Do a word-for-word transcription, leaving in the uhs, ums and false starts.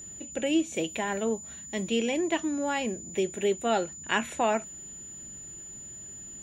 Brys ei galw yn dilyn damwain ddifrifol ar ffordd